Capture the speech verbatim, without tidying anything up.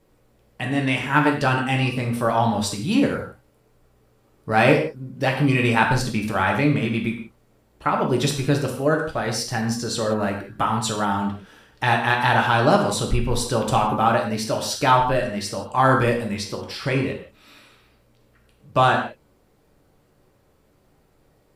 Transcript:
and then they haven't done anything for almost a year, right? That community happens to be thriving, maybe be, probably just because the floor price tends to sort of like bounce around at, at, at a high level. So people still talk about it and they still scalp it and they still arb it and they still trade it. But